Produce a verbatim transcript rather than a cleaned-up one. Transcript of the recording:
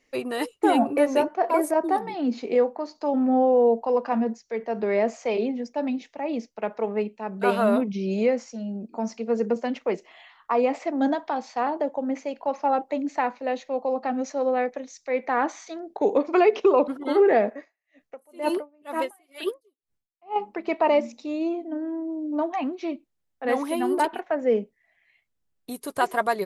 né. E Não, ainda nem exata faz tudo. exatamente. Eu costumo colocar meu despertador às seis justamente para isso, para aproveitar bem Aham. o dia, assim, conseguir fazer bastante coisa. Aí a semana passada eu comecei co falar pensar, falei: "Acho que eu vou colocar meu celular para despertar às cinco". Eu falei: "Que Uhum. loucura!", para poder Sim, pra aproveitar ver se mais. rende. É, porque parece que não não rende, Não parece que não dá rende. para fazer. E tu tá Mas trabalhando